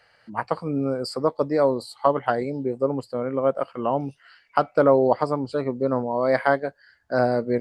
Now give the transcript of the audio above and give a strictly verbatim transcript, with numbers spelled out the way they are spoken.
أعتقد إن الصداقة دي أو الصحاب الحقيقيين بيفضلوا مستمرين لغاية آخر العمر، حتى لو حصل مشاكل بينهم أو أي حاجة آآ بي